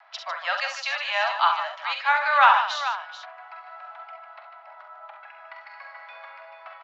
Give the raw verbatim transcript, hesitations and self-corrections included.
for Yoga Studio on the Three Car Garage.